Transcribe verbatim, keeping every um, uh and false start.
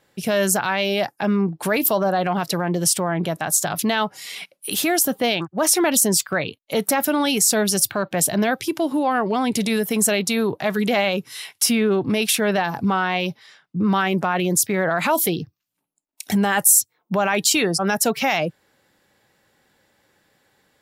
because I am grateful that I don't have to run to the store and get that stuff. Now, here's the thing. Western medicine is great. It definitely serves its purpose. And there are people who aren't willing to do the things that I do every day to make sure that my mind, body, and spirit are healthy. And that's what I choose. And that's okay.